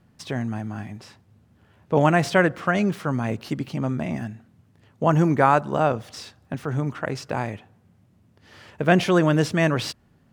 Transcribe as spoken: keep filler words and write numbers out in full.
in my mind. But when I started praying for Mike, he became a man, one whom God loved and for whom Christ died. Eventually, when this man received